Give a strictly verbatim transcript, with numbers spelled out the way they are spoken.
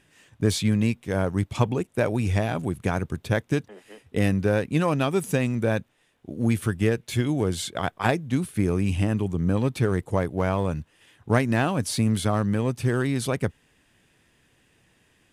this unique uh, republic that we have. We've got to protect it. Mm-hmm. And, uh, you know, another thing that we forget, too, was I, I do feel he handled the military quite well. And right now it seems our military is like a